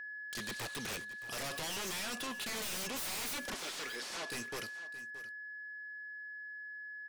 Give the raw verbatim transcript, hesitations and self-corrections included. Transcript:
que de Pato Branco. Agora está um momento que o mundo vive, professor, ressalta, é importante.